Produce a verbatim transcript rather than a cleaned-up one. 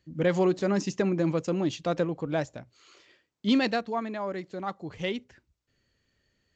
revoluționăm sistemul de învățământ și toate lucrurile astea. Imediat oamenii au reacționat cu hate